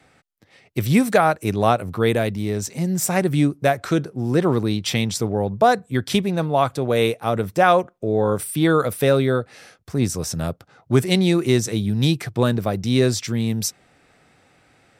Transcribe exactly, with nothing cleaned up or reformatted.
If you've got a lot of great ideas inside of you that could literally change the world, but you're keeping them locked away out of doubt or fear of failure, please listen up. Within you is a unique blend of ideas, dreams,